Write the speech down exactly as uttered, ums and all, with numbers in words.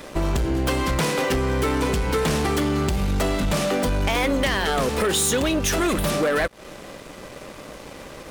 And now, pursuing truth wherever...